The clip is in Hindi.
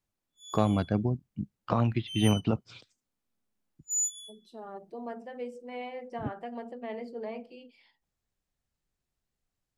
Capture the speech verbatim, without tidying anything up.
काम आता है, बहुत काम की चीज है मतलब। अच्छा, तो मतलब इसमें जहां तक मतलब मैंने सुना है कि